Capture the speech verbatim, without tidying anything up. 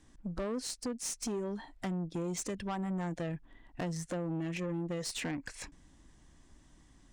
Both stood still and gazed at one another as though measuring their strength.